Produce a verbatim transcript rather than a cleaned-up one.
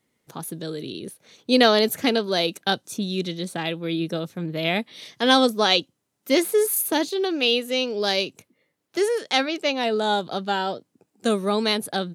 possibilities, you know, and it's kind of like up to you to decide where you go from there. And I was like, this is such an amazing, like, this is everything I love about the romance of